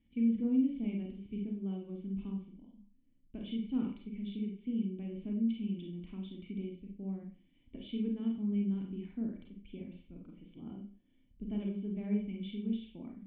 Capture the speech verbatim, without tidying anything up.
She was going to say that to speak of love was impossible, but she stopped because she had seen by the sudden change in Natásha two days before that she would not only not be hurt if Pierre spoke of his love, but that it was the very thing she wished for.